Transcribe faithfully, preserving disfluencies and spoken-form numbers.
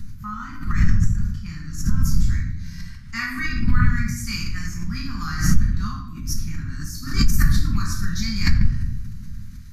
five grams of cannabis concentrate. Every bordering state has legalized adult use cannabis, with the exception of West Virginia.